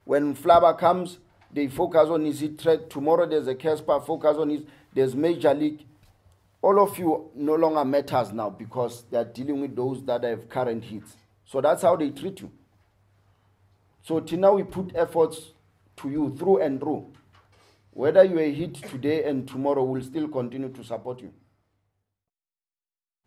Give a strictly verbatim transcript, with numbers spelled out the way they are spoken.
When Flabber comes, they focus on his hit track. Tomorrow there's a Casper, focus on his. There's Major League. All of you no longer matters now because they are dealing with those that have current hits. So that's how they treat you. So till now we put efforts to you through and through. Whether you are a hit today and tomorrow, we'll still continue to support you.